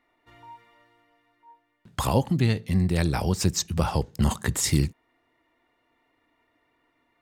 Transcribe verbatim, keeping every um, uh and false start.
Brauchen wir in der Lausitz überhaupt noch gezielt